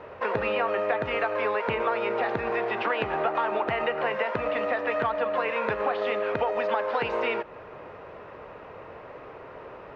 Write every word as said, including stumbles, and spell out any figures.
I'm infected, I feel it in my intestines, it's a dream, but I won't end a clandestine contestant contemplating the question, what was my place in?